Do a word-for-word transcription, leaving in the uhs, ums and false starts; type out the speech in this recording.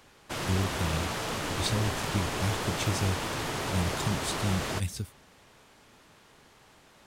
Walking resolved to give back, which is a, a constant metaphor